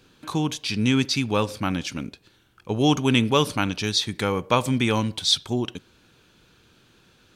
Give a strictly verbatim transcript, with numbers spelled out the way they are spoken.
called Genuity Wealth Management, award-winning wealth managers who go above and beyond to support